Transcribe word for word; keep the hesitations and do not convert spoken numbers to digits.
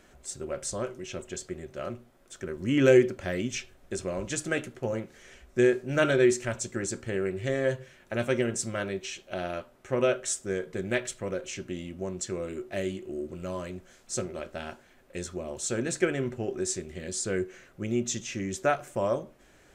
to the website, which I've just been done. It's going to reload the page as well, just to make a point that none of those categories appear in here. And if I go into manage uh, products, the, the next product should be one two zero eight or nine, something like that as well. So let's go and import this in here. So we need to choose that file.